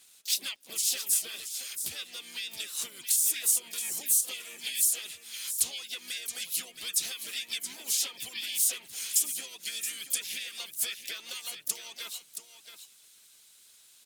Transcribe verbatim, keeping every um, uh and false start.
Knappt några känslor, pennan är sjuk, se som den hostar och lyser. Tar jag med mig jobbet hem, ringer morsan polisen. Så jag är ute hela veckan, alla dagar.